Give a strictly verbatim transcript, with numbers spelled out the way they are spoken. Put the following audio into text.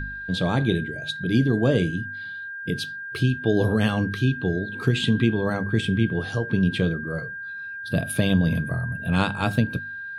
And so I get addressed. But either way, it's people around people, Christian people around Christian people helping each other grow. It's that family environment. And I, I think the